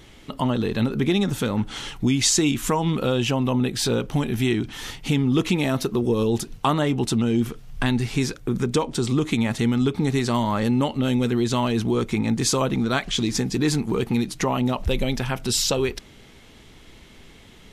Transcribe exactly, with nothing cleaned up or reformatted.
eyelid. And at the beginning of the film, we see from uh, Jean-Dominique's uh, point of view, him looking out at the world, unable to move, and his the doctor's looking at him and looking at his eye and not knowing whether his eye is working and deciding that actually, since it isn't working and it's drying up, they're going to have to sew it